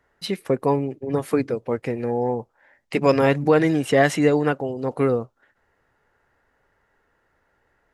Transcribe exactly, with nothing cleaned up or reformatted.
Sí, fue con uno frito, porque no, tipo, no es bueno iniciar así de una con uno crudo.